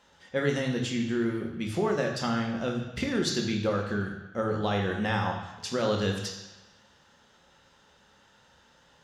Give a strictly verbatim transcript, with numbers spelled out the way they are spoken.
Everything that you drew before that time appears to be darker or lighter now. It's relative.